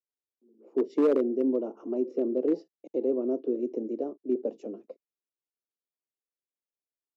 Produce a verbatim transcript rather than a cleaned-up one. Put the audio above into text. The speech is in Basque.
Fusioaren denbora amaitzean berriz ere banatu egiten dira bi pertsonak.